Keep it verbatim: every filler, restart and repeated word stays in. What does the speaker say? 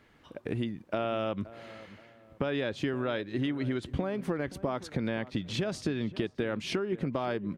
He, um, but yes, you're right. He he was playing for an Xbox Connect. He just didn't get there. I'm sure you can buy